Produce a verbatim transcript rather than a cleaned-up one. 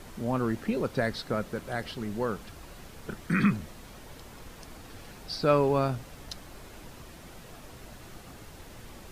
want to repeal a tax cut that actually worked. So uh,